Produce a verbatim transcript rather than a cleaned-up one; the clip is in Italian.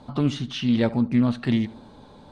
In Sicilia, continua a scrivere.